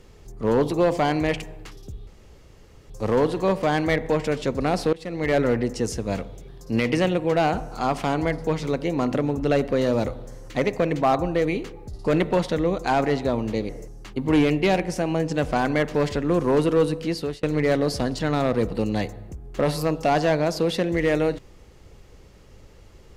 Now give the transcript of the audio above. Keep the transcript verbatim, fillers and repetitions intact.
రోజుకో fan made రోజుకో fan made poster చొప్పున సోషల్ మీడియాలో రిలీజ్ చేసేవారు. నెటిజన్లు కూడా ఆ ఫ్యాన్ మేడ్ పోస్టర్లకి మంత్రముగ్ధులైపోయేవారు. అయితే కొన్ని బాగుండేవి, కొన్ని పోస్టర్లు యావరేజ్గా ఉండేవి. ఇప్పుడు ఎన్టీఆర్కి సంబంధించిన ఫ్యాన్ మేడ్ పోస్టర్లు రోజు రోజుకి సోషల్ మీడియాలో సంచలనాలు రేపుతున్నాయి. ప్రస్తుతం తాజాగా సోషల్ మీడియాలో